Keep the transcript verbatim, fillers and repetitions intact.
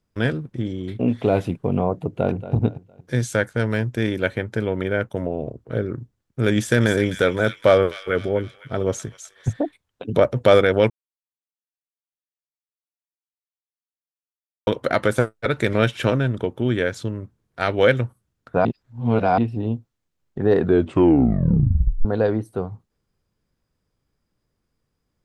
con él y Un clásico, no, total. exactamente, y la gente lo mira como el, le dicen en el internet Padre Bol, algo así. Pa- Padre Bol, a pesar de que no es shonen, Goku ya es un abuelo. ¿Sabes? Sí, sí. Y De, de hecho, me la he visto.